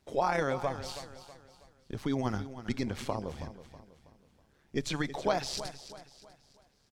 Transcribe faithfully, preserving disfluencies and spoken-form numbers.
require of us if we want to begin to follow him. It's a request